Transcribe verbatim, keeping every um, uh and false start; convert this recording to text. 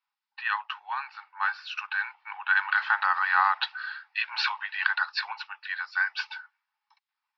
Die Autoren sind meist Studenten oder im Referendariat, ebenso wie die Redaktionsmitglieder selbst.